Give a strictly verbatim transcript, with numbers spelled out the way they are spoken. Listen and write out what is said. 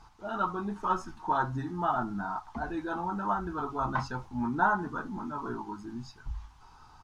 Bwana Boniface Twagirimana areganwa n'abandi barwanashyaka umunani barimo n'abayobozi b'ishyaka.